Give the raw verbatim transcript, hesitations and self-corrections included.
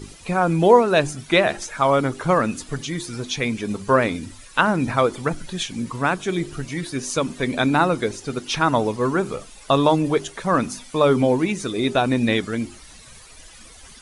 can more or less guess how an occurrence produces a change in the brain, and how its repetition gradually produces something analogous to the channel of a river, along which currents flow more easily than in neighboring